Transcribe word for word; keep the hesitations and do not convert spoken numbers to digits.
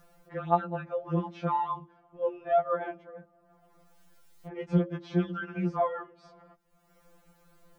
God, like a little child, will never enter it. And he took the children in his arms